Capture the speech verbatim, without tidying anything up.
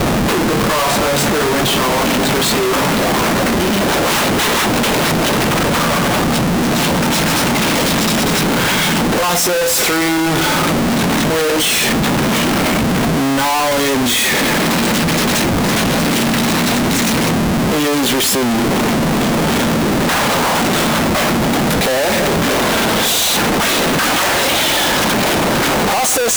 the process through which knowledge is received. Process through which knowledge is received. Okay? Process